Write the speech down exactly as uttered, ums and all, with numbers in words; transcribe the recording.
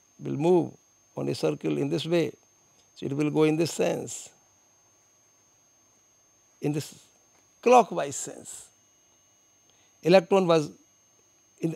will move on a circle in this way. So it will go in this sense, in this clockwise sense. Electron was in